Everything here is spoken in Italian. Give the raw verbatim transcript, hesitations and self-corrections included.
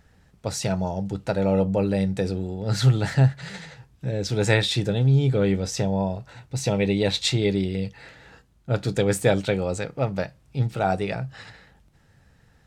possiamo buttare l'oro bollente su, sul, eh, sull'esercito nemico, possiamo, possiamo avere gli arcieri e tutte queste altre cose. Vabbè, in pratica